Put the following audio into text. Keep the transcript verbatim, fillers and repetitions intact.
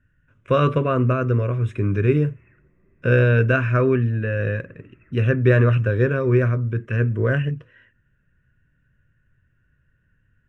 فطبعا بعد ما راحوا اسكندرية، آه، ده حاول آه، يحب يعني واحدة غيرها، وهي حبت تحب واحد.